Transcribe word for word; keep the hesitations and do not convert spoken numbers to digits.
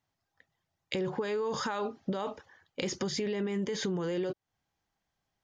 El juego Hawk Dove es posiblemente su modelo.